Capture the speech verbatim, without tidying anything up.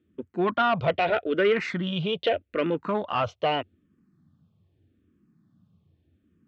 कोटाभटः उदयश्रीः च प्रमुखौ आस्ताम्।